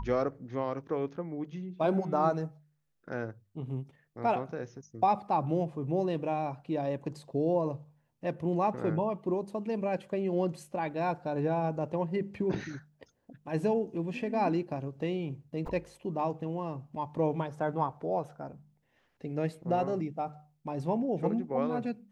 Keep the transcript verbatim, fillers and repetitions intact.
de hora, de uma hora pra outra mude Vai mudar, e. né? É, Uhum. não Cara, acontece o assim. papo tá bom, foi bom lembrar que a época de escola. É, por um lado foi É. bom, é por outro, só de lembrar de ficar em ônibus estragado, cara, já dá até um arrepio aqui. Mas eu, eu vou chegar ali, cara. Eu tenho, tenho até que estudar. Eu tenho uma, uma prova mais tarde, uma pós, cara. Tem que dar uma estudada Ó, ali, tá? Mas vamos, show de vamos combinar bola. de